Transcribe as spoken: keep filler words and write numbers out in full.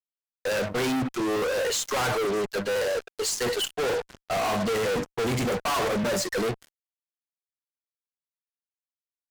uh, bring to uh, struggle with the, the status quo of the political power, basically.